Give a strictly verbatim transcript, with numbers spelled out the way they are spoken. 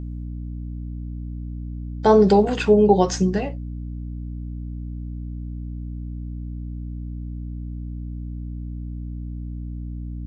나는 너무 좋은 것 같은데?